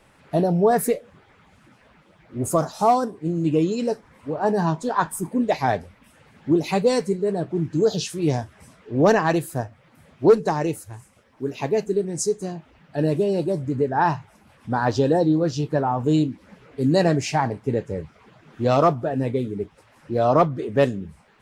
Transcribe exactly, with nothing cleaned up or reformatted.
انا موافق وفرحان اني جاي لك، وانا هطيعك في كل حاجه، والحاجات اللي انا كنت وحش فيها وانا عارفها وانت عارفها، والحاجات اللي انا نسيتها انا جاي اجدد العهد مع جلال وجهك العظيم ان انا مش هعمل كده تاني. يا رب انا جاي لك، يا رب اقبلني.